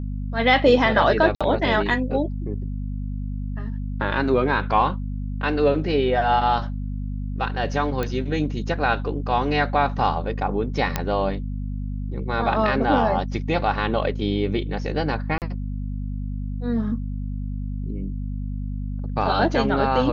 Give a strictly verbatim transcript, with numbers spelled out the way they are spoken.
Ngoài ra thì Hà Sau đó Nội thì có là bạn chỗ có thể nào đi ăn ừ, uống? ừ. À, À, ăn uống à? Có. Ăn uống thì ờ, bạn ở trong Hồ Chí Minh thì chắc là cũng có nghe qua phở với cả bún chả rồi. Nhưng mà ờ, bạn ờ, ăn đúng rồi. ở trực tiếp ở Hà Nội thì vị nó sẽ rất là khác. Ừ. Ừ. Phở ở Phở thì trong nổi ờ, tiếng